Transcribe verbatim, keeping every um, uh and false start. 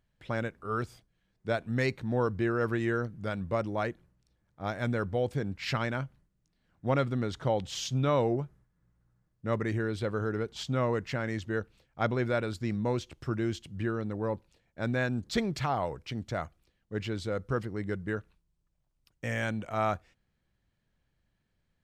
planet Earth that make more beer every year than Bud Light, uh, and they're both in China. One of them is called Snow. Nobody here has ever heard of it. Snow, a Chinese beer. I believe that is the most produced beer in the world. And then Tsingtao, Tsingtao, which is a perfectly good beer. And uh,